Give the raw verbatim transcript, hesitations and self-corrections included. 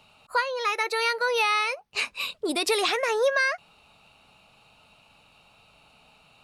欢迎来到中央公园，你对这里还满意吗？